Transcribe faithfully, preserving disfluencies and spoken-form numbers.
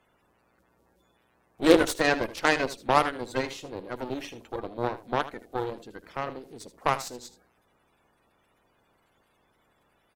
We understand that China's modernization and evolution toward a more market-oriented economy is a process